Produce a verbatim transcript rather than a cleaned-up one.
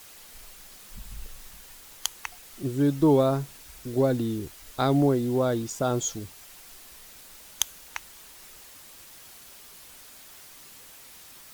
Zedoa gwali amwe iwa isansu.